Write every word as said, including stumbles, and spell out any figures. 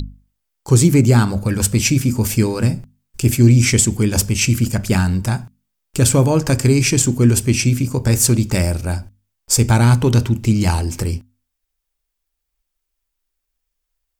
Così vediamo quello specifico fiore che fiorisce su quella specifica pianta, che a sua volta cresce su quello specifico pezzo di terra, separato da tutti gli altri.